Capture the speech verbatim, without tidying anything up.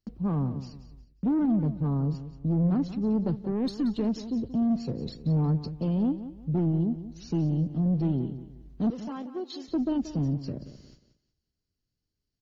Pause. During the pause, you must read the four suggested answers marked A, B, C, and D, and decide which is the best answer.